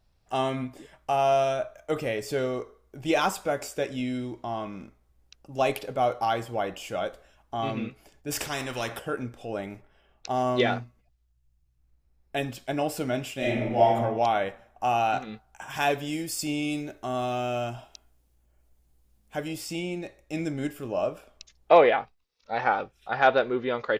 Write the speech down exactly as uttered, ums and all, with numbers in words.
Um, uh, okay, so the aspects that you um, liked about Eyes Wide Shut, um, mm-hmm. this kind of like curtain pulling, um, yeah, and and also mentioning Wong Kar-wai. Uh, mm-hmm. Have you seen uh, Have you seen In the Mood for Love? Oh yeah, I have. I have that movie on Criterion.